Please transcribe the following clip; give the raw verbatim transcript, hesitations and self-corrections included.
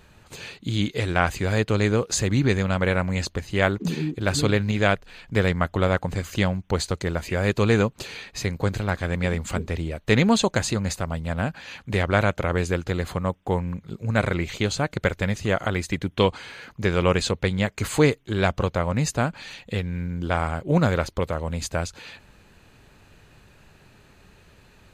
Y en la ciudad de Toledo se vive de una manera muy especial la solemnidad de la Inmaculada Concepción, puesto que en la ciudad de Toledo se encuentra la Academia de Infantería. Tenemos ocasión esta mañana de hablar a través del teléfono con una religiosa que pertenece al Instituto de Dolores Opeña, que fue la protagonista, en la una de las protagonistas